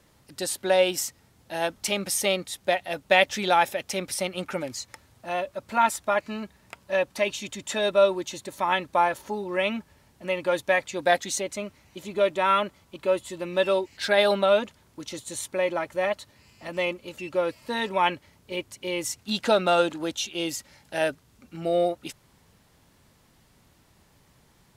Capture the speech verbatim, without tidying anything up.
it displays uh, ten percent ba uh, battery life at ten percent increments. Uh, a plus button uh, takes you to turbo, which is defined by a full ring, and then it goes back to your battery setting. If you go down, it goes to the middle trail mode, which is displayed like that. And then if you go third one, it is eco mode, which is uh, more